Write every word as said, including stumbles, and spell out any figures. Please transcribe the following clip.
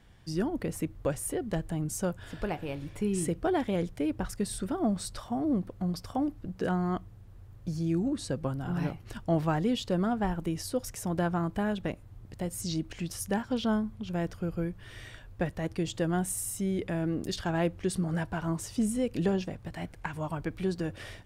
que c'est possible d'atteindre ça. C'est pas la réalité. C'est pas la réalité parce que souvent, on se trompe. On se trompe dans... Il est où, ce bonheur-là? Ouais. On va aller justement vers des sources qui sont davantage... Bien, peut-être si j'ai plus d'argent, je vais être heureux. Peut-être que justement, si euh, je travaille plus mon apparence physique, là, je vais peut-être avoir un peu plus de...